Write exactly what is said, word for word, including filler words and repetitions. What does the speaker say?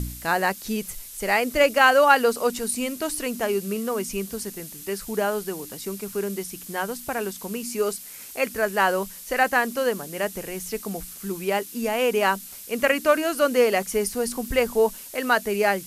Cada kit será entregado a los ochocientos treinta y un mil novecientos setenta y tres jurados de votación que fueron designados para los comicios. El traslado será tanto de manera terrestre como fluvial y aérea. En territorios donde el acceso es complejo, el material